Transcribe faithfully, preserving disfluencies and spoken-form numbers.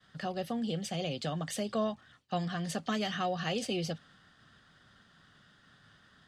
扣嘅風險駛離咗墨西哥，航行十八日後喺四月十